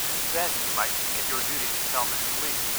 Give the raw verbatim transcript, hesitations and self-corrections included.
Then you might think it your duty to tell Miss Lee.